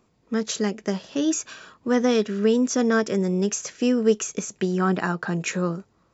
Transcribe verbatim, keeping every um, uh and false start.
Much like the haze, whether it rains or not in the next few weeks is beyond our control.